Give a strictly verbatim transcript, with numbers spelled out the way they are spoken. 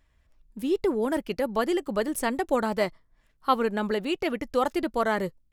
வீட்டு ஓனர் கிட்ட பதிலுக்கு பதில் சண்ட போடாத. அவரு நம்மள வீட்ட விட்டு தொரத்திடப் போறாரு.